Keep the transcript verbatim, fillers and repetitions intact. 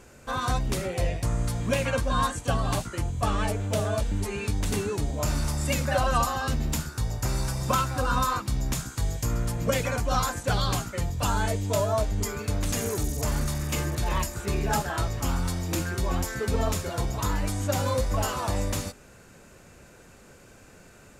Yeah, we're gonna blast off in five, four, three, two, one. Seatbelt on, buckle up. We're gonna blast off in five, four, three, two, one. In the backseat of our car, we can watch the world go by so fast.